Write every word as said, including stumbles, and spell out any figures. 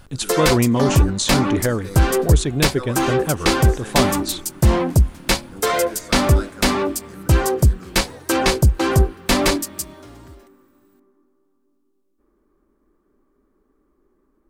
Its fluttery motion soon to Harry, more significant than ever, defiance.